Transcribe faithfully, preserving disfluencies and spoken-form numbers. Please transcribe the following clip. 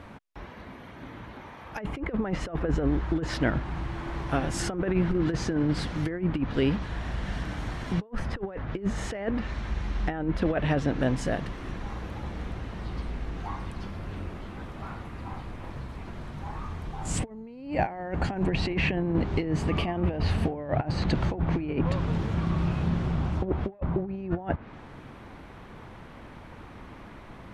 I think of myself as a listener, uh, somebody who listens very deeply, both to what is said and to what hasn't been said. For me, our conversation is the canvas for us to co-create what we want